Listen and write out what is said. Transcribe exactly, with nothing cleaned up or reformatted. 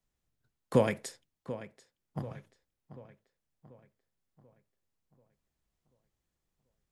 Correct, correct, correct, correct, correct, correct.